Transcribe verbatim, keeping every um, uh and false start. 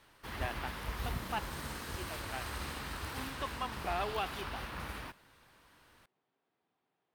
datang ke tempat kita berada untuk membawa kita